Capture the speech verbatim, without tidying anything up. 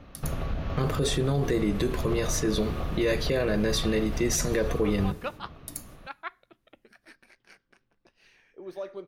Impressionnant dès les deux premières saisons, il acquiert la nationalité singapourienne.